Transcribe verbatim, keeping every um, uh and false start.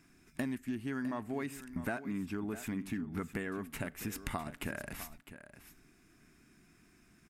And if you're hearing my voice, that means you're listening to the Bear of Texas podcast.